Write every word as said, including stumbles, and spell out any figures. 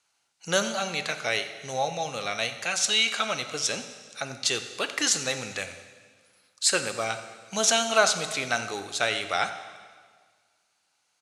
नों आंनि थाखाय न'आव मावनो लानाय गासै खामानिफोरजों आं जोबोद गोजोननाय मोनदों। सोरनोबा मोजां राजमिस्ट्रि नांगौ जायोबा